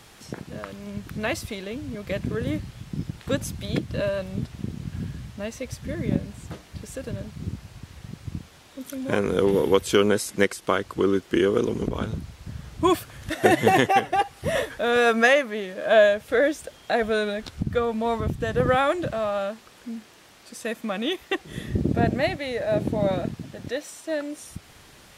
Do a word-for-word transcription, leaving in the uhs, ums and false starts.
a nice feeling. You get really good speed and nice experience to sit in it. Something more. And uh, what's your next next bike? Will it be a Velomobile? Oof. uh, maybe. Uh, first, I will go more with that around uh, to save money. But maybe uh, for the distance